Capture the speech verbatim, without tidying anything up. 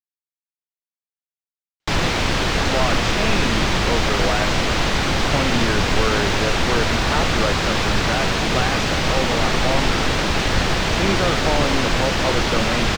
law changed over the last twenty years where, that, where if you copyright something, that lasts a hell of a lot longer. Things aren't falling into public domain.